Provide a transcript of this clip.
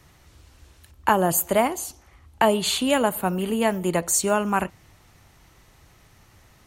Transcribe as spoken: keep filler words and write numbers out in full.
A les tres eixia la família en direcció al mercat.